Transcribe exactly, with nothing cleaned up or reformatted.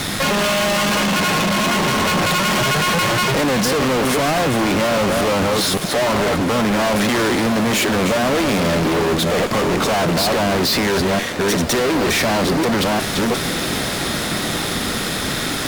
And at seven oh five, we have uh, some fog burning off here in the Missioner Valley, and we'll expect partly cloudy skies here today with showers and thunders on.